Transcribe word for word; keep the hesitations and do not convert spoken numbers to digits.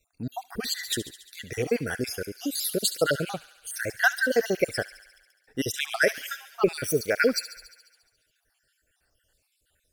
म खुसी छु कि धेरै मानिसहरूको स्वस्थ रहन फाइदा चलाइरहेका छन्। यसले मलाई महसुस गराउँछ।